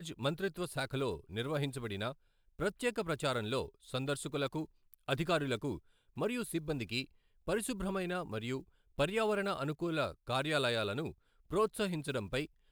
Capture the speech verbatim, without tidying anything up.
మంత్రిత్వ శాఖలో నిర్వహించబడిన ప్రత్యేక ప్రచారంలో సందర్శకులకు, అధికారులకు మరియు సిబ్బందికి పరిశుభ్రమైన మరియు పర్యావరణ అనుకూల కార్యాలయాలను ప్రోత్సహించడంపై